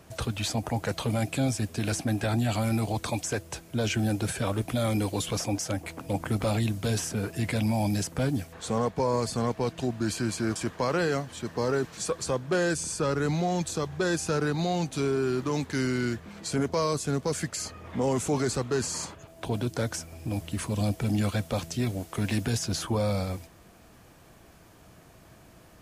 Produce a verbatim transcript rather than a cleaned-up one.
Du samplon quatre-vingt-quinze était la semaine dernière à un euro trente-sept. Là, je viens de faire le plein à un euro soixante-cinq. Donc le baril baisse également en Espagne. Ça n'a pas, ça n'a pas trop baissé. C'est, c'est pareil, hein, c'est pareil. Ça, ça baisse, ça remonte, ça baisse, ça remonte. Euh, donc euh, ce n'est pas, ce n'est pas fixe. Non, il faut que ça baisse. Trop de taxes. Donc il faudra un peu mieux répartir ou que les baisses soient